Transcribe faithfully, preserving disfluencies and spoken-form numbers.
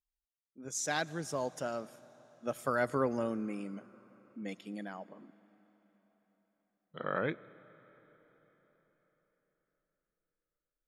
The sad result of the Forever Alone meme making an album. All right.